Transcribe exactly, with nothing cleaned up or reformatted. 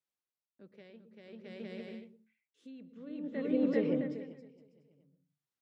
Okay, okay, okay. He brings them to him.